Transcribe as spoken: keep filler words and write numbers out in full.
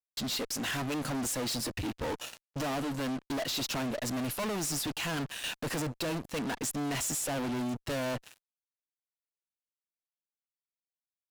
relationships and having conversations with people rather than let's just try and get as many followers as we can, because I don't think that is necessarily the